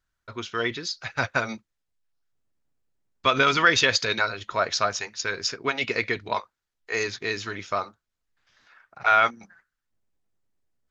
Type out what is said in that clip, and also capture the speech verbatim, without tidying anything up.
circles for ages. Um, but there was a race yesterday, and that was quite exciting. So it's, when you get a good one, it is it is really fun. Um,